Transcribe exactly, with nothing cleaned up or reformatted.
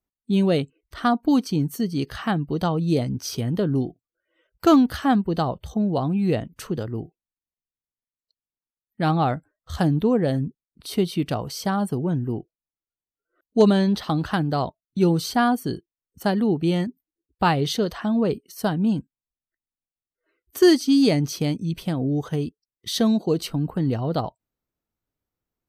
因为他不仅自己看不到眼前的路，更看不到通往远处的路。然而，很多人却去找瞎子问路。我们常看到有瞎子在路边摆设摊位算命，自己眼前一片乌黑，生活穷困潦倒，